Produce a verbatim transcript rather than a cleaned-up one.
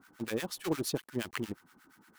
vert sur le circuit imprimé.